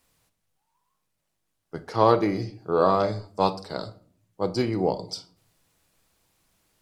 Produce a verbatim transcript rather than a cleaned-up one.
Bacardi, rye, vodka, what do you want?